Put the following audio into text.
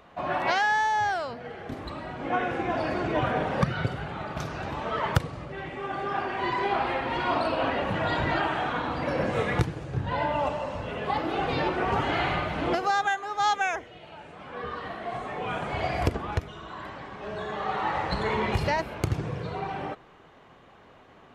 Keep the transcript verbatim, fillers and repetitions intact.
Oh! Move over, move over! Steph.